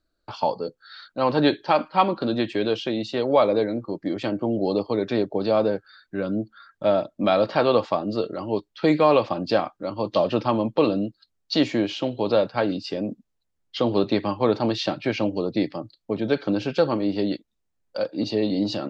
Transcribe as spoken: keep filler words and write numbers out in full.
好的，然后他就他他们可能就觉得是一些外来的人口，比如像中国的或者这些国家的人，呃，买了太多的房子，然后推高了房价，然后导致他们不能继续生活在他以前生活的地方，或者他们想去生活的地方。我觉得可能是这方面一些影呃一些影响。